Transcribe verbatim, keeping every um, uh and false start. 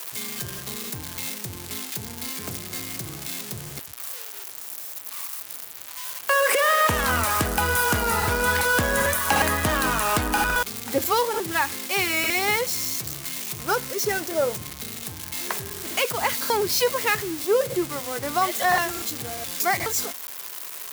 De volgende vraag is... Wat is jouw droom? Ik wil echt gewoon super graag een YouTuber worden, want... Uh, maar dat is,